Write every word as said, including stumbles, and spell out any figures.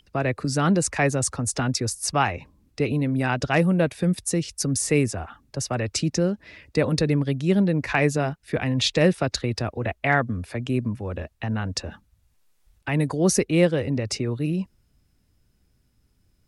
war der Cousin des Kaisers Constantius der Zweite., der ihn im Jahr dreihundertfünfzig zum Caesar, das war der Titel, der unter dem regierenden Kaiser für einen Stellvertreter oder Erben vergeben wurde, ernannte. Eine große Ehre in der Theorie,